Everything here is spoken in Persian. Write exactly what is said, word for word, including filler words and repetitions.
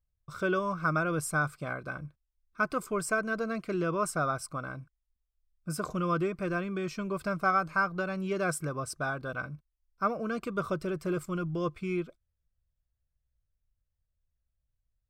داخلو همه رو به صف کردن. حتی فرصت ندادن که لباس عوض کنن. مثل خانواده پدرین بهشون گفتن فقط حق دارن یه دست لباس بردارن. اما اونا که به خاطر تلفن با پیر